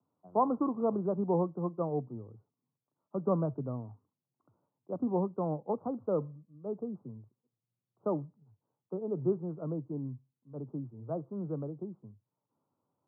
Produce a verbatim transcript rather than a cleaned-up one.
Pharmaceutical companies got people hooked, hooked on opioids, hooked on methadone. Got people hooked on all types of medications. So they're in the business of making medications. Vaccines are medication.